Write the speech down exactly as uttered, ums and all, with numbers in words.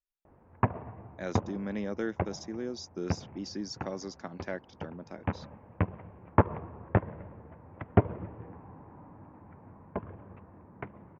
As do many other Phaceolias, the species causes contact dermatitis.